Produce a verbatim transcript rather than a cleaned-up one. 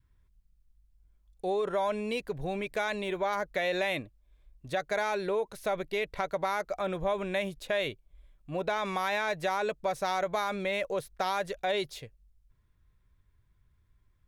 ओ रॉन्नीक भूमिका निर्वाह कयलनि, जकरा लोकसभके ठकबाक अनुभव नहि छै मुदा मायाजाल पसारबामे ओस्ताज अछि।